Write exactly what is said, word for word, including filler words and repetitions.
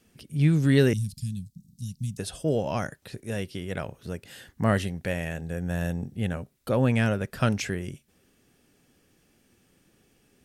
you really have kind of like made this whole arc, like, you know, it was like marching band and then, you know, going out of the country.